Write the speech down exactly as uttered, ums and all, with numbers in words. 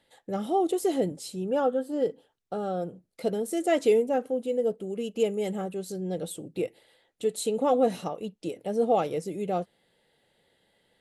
然后就是很奇妙，就是嗯、呃，可能是在捷运站附近那个独立店面，它就是那个书店，就情况会好一点，但是后来也是遇到